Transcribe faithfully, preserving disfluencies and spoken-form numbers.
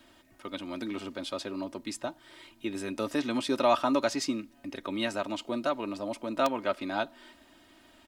porque en su momento incluso se pensó hacer una autopista, y desde entonces lo hemos ido trabajando casi sin, entre comillas, darnos cuenta, porque nos damos cuenta porque al final